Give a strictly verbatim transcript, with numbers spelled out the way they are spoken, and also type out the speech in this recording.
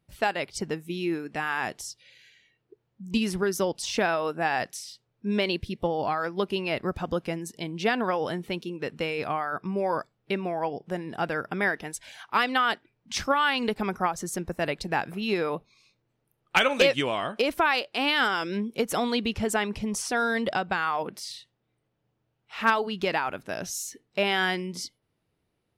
sympathetic to the view that these results show that many people are looking at Republicans in general and thinking that they are more immoral than other Americans. I'm not trying to come across as sympathetic to that view. I don't think if, you are. If I am, it's only because I'm concerned about how we get out of this. And